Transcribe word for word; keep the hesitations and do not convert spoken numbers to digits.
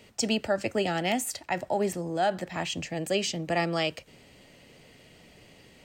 To be perfectly honest, I've always loved the Passion Translation, but I'm like,